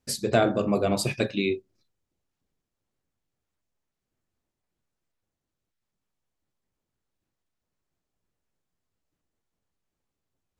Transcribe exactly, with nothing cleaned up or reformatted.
بتاع البرمجه، نصيحتك ليه؟